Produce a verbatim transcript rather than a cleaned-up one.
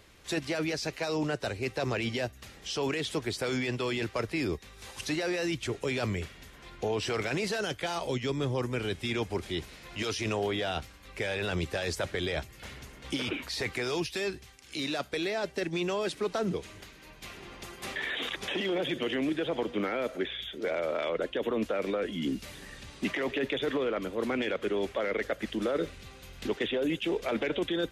Usted ya había sacado una tarjeta amarilla sobre esto que está viviendo hoy el partido. Usted ya había dicho, óigame, o se organizan acá o yo mejor me retiro porque yo sí no voy a quedar en la mitad de esta pelea. Y se quedó usted y la pelea terminó explotando. Sí, una situación muy desafortunada, pues habrá que afrontarla y, y creo que hay que hacerlo de la mejor manera, pero para recapitular lo que se ha dicho, Alberto tiene